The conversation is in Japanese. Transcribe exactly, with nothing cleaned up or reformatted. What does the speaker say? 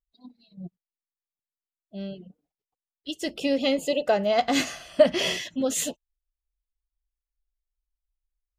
うん。うん。いつ急変するかね。もうす、